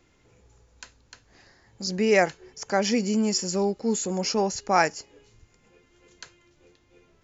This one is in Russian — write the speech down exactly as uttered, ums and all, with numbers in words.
сбер скажи дениса за укусом ушел спать